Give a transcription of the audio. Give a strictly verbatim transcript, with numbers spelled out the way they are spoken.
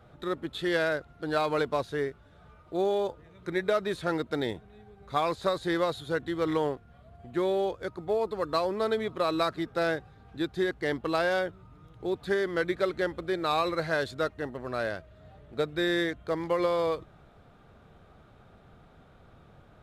ਪਿੱਛੇ ਹੈ ਪੰਜਾਬ ਵਾਲੇ ਪਾਸੇ, ਉਹ ਕੈਨੇਡਾ ਦੀ ਸੰਗਤ ਨੇ ਖਾਲਸਾ ਸੇਵਾ ਸੁਸਾਇਟੀ ਵੱਲੋਂ ਜੋ ਇੱਕ ਬਹੁਤ ਵੱਡਾ ਉਹਨਾਂ ਨੇ ਵੀ ਉਪਰਾਲਾ ਕੀਤਾ ਹੈ, ਜਿੱਥੇ ਇੱਕ ਕੈਂਪ ਲਾਇਆ, ਉੱਥੇ ਮੈਡੀਕਲ ਕੈਂਪ ਦੇ ਨਾਲ ਰਿਹਾਇਸ਼ ਦਾ ਕੈਂਪ ਬਣਾਇਆ, ਗੱਦੇ ਕੰਬਲ